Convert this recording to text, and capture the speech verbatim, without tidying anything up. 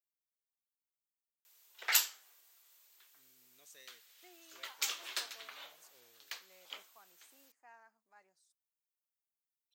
No sé. Sí, a, a veces o... le dejo a mis hijas varios